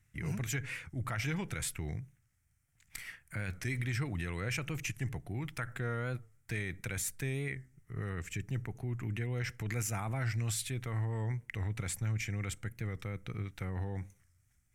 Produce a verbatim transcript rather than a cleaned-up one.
Jo? Hmm. Protože u každého trestu ty, když ho uděluješ, a to včetně pokut, tak ty tresty, včetně pokut, uděluješ podle závažnosti toho, toho trestného činu, respektive toho, toho